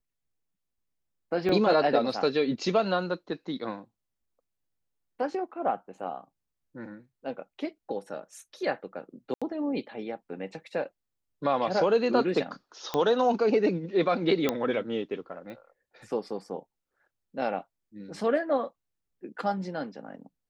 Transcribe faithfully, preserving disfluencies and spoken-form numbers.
スタジオ今だってあのスタジオ一番なんだって言っていい、うん。スタジオカラーってさ、うん、なんか結構さ、スキヤとかどうでもいいタイアップめちゃくちゃ。まあまあ、それでだって、それのおかげでエヴァンゲリオン俺ら見えてるからね。そうそうそう。だから、うん、それの感じなんじゃないの？